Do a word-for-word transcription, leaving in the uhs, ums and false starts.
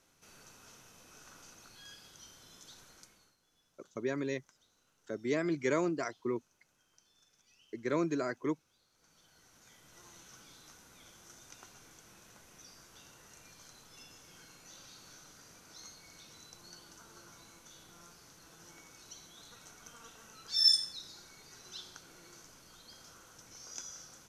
فبيعمل ايه؟ فبيعمل جراوند على الكلوك. الجراوند اللي على الكلوك